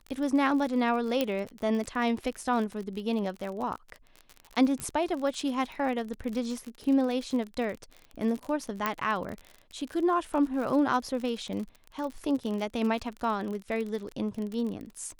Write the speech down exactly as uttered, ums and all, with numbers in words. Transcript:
It was now but an hour later than the time fixed on for the beginning of their walk, and in spite of what she had heard of the prodigious accumulation of dirt in the course of that hour, she could not from her own observation help thinking that they might have gone with very little inconvenience.